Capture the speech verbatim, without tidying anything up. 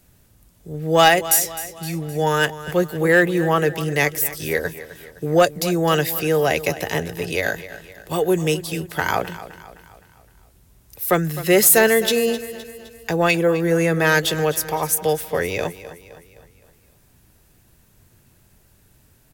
what you want, like where do you want to be next year? What do you want to feel like at the end of the year? What would make you proud? From this energy, I want you to really imagine what's possible for you.